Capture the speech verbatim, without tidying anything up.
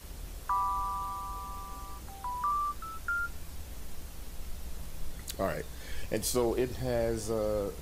All right, and so it has uh,